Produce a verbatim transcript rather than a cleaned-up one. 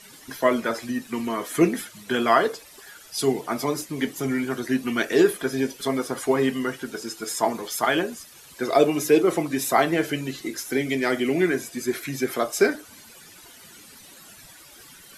Fall das Lied Nummer fünf, The Light. So, ansonsten gibt es natürlich noch das Lied Nummer elf, das ich jetzt besonders hervorheben möchte, das ist The Sound of Silence. Das Album selber vom Design her finde ich extrem genial gelungen, es ist diese fiese Fratze.